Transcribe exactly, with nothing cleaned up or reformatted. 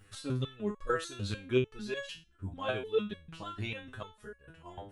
Most of them were persons in good position who might have lived in plenty and comfort at home.